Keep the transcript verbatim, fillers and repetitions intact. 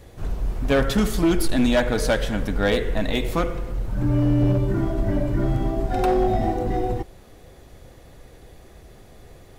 There are two flutes in the echo section of the grate, an eight foot